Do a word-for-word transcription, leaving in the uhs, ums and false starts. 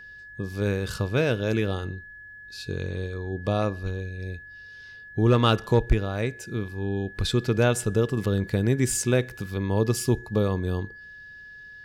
וחבר, אלירן, שהוא בא והוא למד קופירייט, והוא פשוט יודע לסדר את הדברים, כי אני דיסלקט ומאוד עסוק ביום יום.